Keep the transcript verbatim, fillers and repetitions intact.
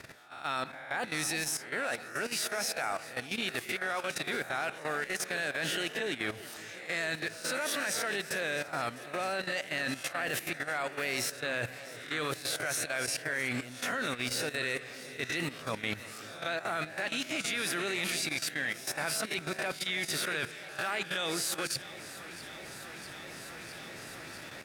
Um, bad news is you're like really stressed out and you need to figure out what to do with that or it's going to eventually kill you. And so that's when I started to um, run and try to figure out ways to deal with the stress that I was carrying internally so that it, it didn't kill me. But um, that E K G was a really interesting experience. To have something hooked up to you to sort of diagnose what's